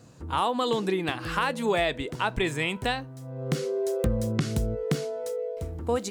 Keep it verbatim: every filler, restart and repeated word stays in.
Alma Londrina Rádio Web apresenta...